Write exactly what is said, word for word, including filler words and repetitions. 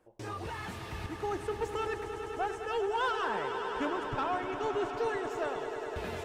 You're going super sonic? Let us know why! Humans Power Eagle, destroy yourself!